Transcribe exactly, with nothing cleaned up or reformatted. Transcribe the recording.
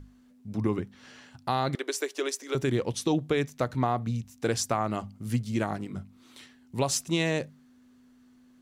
budovy. A kdybyste chtěli z této ideje odstoupit, tak má být trestána vydíráním. Vlastně